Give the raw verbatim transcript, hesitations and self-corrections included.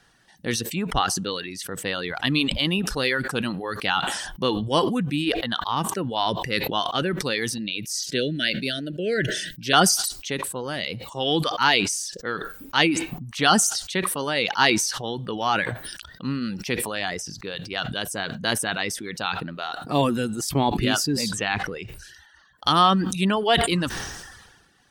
There's a few possibilities for failure. I mean, any player couldn't work out, but what would be an off-the-wall pick while other players and needs still might be on the board? Just Chick-fil-A, hold ice, or ice, just Chick-fil-A, ice, hold the water. Mmm, Chick-fil-A ice is good. Yep, that's that, that's that ice we were talking about. Oh, the, the small pieces? Yep, exactly. Um, you know what? In the...